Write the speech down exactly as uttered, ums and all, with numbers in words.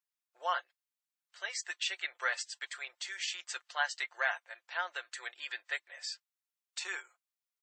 one. Place the chicken breasts between two sheets of plastic wrap and pound them to an even thickness. two.